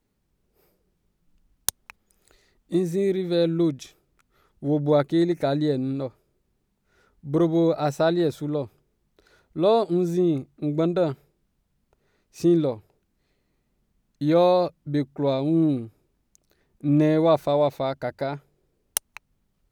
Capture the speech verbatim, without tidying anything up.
Inzing river lodge wobuakeli kalie nnɔ brobo asalie sulɔ lɔ nzing ngbanda sinlɔ yɔ beklɔ nnɛ wafa wafa kaka